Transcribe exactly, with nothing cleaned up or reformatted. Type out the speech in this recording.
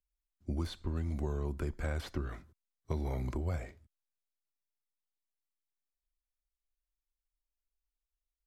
whispering world they pass through along the way.